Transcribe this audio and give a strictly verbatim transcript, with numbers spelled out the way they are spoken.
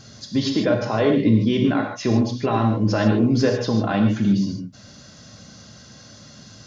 als wichtiger Teil in jeden Aktionsplan und seine Umsetzung einfließen.